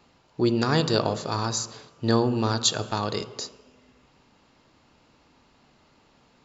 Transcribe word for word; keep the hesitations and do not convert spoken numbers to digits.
We neither of us know much about it.